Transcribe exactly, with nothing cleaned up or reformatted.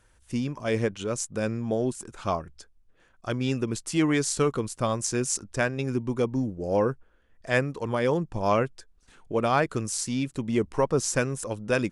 theme I had just then most at heart. I mean the mysterious circumstances attending the Bugaboo War, and, on my own part, what I conceive to be a proper sense of delicacy